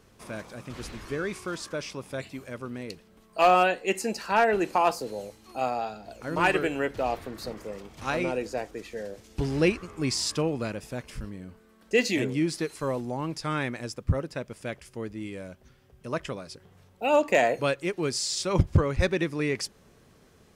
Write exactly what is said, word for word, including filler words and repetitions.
effect, I think, was the very first special effect you ever made. Uh, it's entirely possible. Uh, might have been ripped off from something. I'm I not exactly sure. Blatantly stole that effect from you. Did you? And used it for a long time as the prototype effect for the uh, electrolyzer. Oh, okay. But it was so prohibitively expensive.